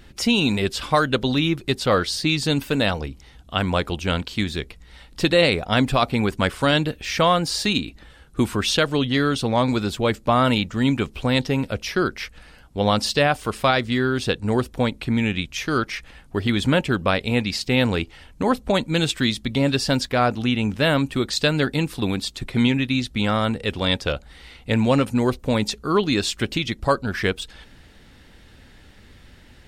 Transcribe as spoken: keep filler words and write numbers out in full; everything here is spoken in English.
Teen, it's hard to believe it's our season finale. I'm Michael John Cusick. Today, I'm talking with my friend Sean C., who for several years, along with his wife Bonnie, dreamed of planting a church. While on staff for five years at North Point Community Church, where he was mentored by Andy Stanley, North Point Ministries began to sense God leading them to extend their influence to communities beyond Atlanta. In one of North Point's earliest strategic partnerships,